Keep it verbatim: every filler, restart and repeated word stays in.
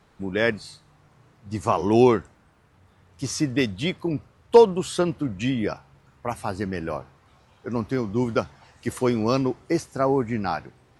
mulheres de valor, que se dedicam todo santo dia para fazer melhor. Eu não tenho dúvida que foi um ano extraordinário.